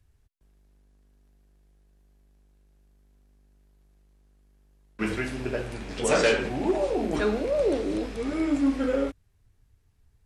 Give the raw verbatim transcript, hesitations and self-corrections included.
Willst du in der Bett? Ooh. Ooh.